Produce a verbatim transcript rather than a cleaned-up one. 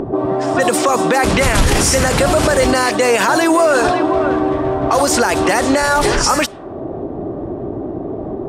Sit the fuck back down. Then I give everybody nowadays Hollywood. I was like that now. I'm a